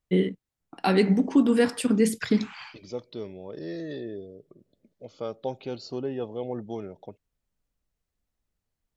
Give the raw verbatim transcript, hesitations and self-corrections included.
et avec beaucoup d'ouverture d'esprit. Exactement. Et euh, enfin, tant qu'il y a le soleil, il y a vraiment le bonheur. Quand